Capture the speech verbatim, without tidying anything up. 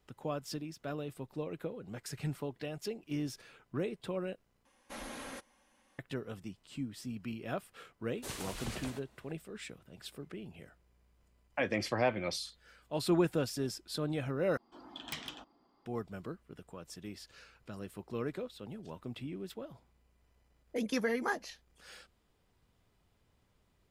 the Quad Cities Ballet Folklorico and Mexican Folk Dancing is Ray Torre, director of the Q C B F. Ray, welcome to the twenty-first show. Thanks for being here. Hi, thanks for having us. Also with us is Sonia Herrera, board member for the Quad Cities Ballet Folklorico. Sonia, welcome to you as well. Thank you very much.